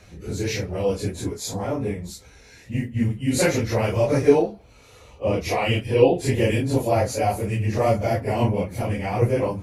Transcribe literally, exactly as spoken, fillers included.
position relative to its surroundings, you, you, you essentially drive up a hill, a giant hill, to get into Flagstaff, and then you drive back down one coming out of it on